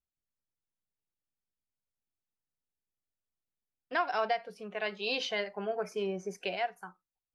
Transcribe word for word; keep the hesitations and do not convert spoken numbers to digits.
No, ho detto si interagisce, comunque si, si scherza.